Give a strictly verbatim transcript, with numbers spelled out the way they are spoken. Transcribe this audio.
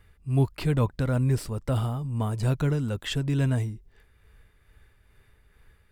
मुख्य डॉक्टरांनी स्वतः माझ्याकडं लक्ष दिलं नाही.